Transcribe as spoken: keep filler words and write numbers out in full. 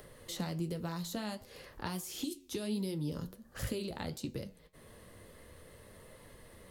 شدید وحشت از هیچ جایی نمیاد. خیلی عجیبه.